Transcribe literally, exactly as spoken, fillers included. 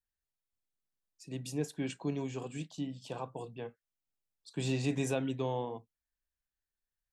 C'est les business que je connais aujourd'hui qui, qui rapportent bien. Parce que j'ai j'ai des amis dans,